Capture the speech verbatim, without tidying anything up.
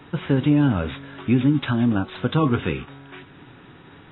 for thirty hours using time-lapse photography.